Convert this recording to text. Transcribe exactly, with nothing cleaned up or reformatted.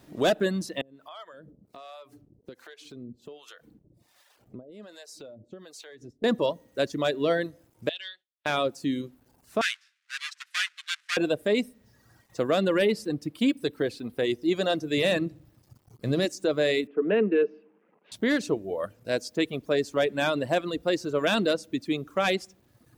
weapons and armor of the Christian soldier. My aim in this uh, sermon series is simple, that you might learn better how to fight. That is, to fight the good fight of the faith, to run the race, and to keep the Christian faith even unto the end in the midst of a tremendous spiritual war that's taking place right now in the heavenly places around us between Christ